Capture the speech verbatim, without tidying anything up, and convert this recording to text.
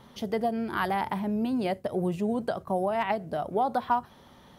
مشددا على أهمية وجود قواعد واضحة